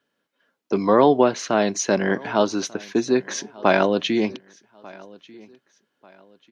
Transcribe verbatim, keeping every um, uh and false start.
The Merle West Science Center houses the physics, biology, and